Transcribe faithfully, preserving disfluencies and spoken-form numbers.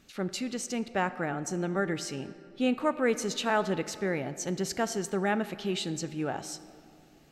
from two distinct backgrounds in the murder scene. He incorporates his childhood experience and discusses the ramifications of U S